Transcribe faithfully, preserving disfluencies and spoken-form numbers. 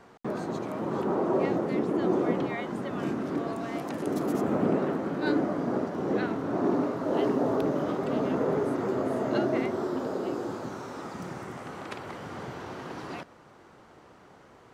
there's still more in here. I just didn't want to go away. Um, oh. Okay.